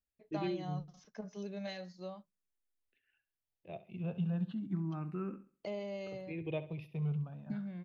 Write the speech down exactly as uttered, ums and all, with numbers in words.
Cidden ya Dediğim sıkıntılı bir mevzu. ya il- ileriki yıllarda Ee, kafeini bırakmak istemiyorum ben Hı ya. hı.